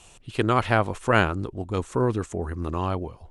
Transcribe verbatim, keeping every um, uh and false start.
He cannot have a friend that will go further for him than I will.